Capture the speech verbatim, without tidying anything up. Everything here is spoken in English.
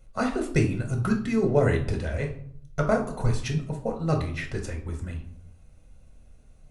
I have been a good deal worried today about the question of what luggage to take with me.